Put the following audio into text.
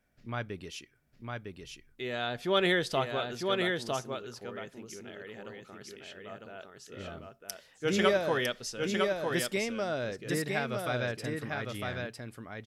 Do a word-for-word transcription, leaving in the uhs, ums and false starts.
My big issue. My big issue. Yeah, if you want to hear us talk yeah, about, if you want to hear us talk about this, go back. I think you and I already had a whole conversation about that. Yeah. about that. Go check out the Corey episode. Go check out the Corey episode. This game uh, did have a five out of ten from I G N.